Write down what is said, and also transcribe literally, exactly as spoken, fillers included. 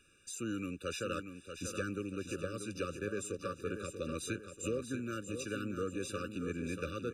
Suyunun taşarak İskenderun'daki bazı cadde ve sokakları kaplaması, zor günler geçiren bölge sakinlerini daha da